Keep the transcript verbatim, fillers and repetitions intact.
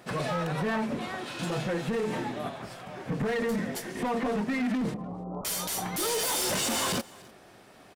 My friend Jim, my friend Jake, for Brandon, song's called The Thing You Do.